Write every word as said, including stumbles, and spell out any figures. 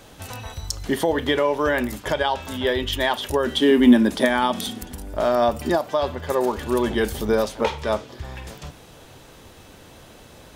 Before we get over and cut out the uh, inch and a half square tubing and the tabs, uh, yeah, plasma cutter works really good for this, but uh,